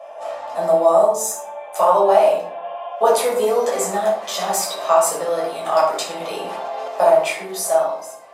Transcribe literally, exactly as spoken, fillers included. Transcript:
and the walls fall away. What's revealed is not just possibility and opportunity, but our true selves.